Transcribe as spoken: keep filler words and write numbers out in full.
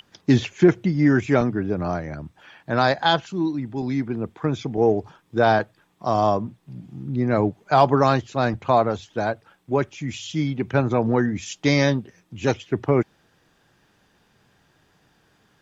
is fifty years younger than I am. And I absolutely believe in the principle that, um, you know, Albert Einstein taught us that what you see depends on where you stand juxtaposed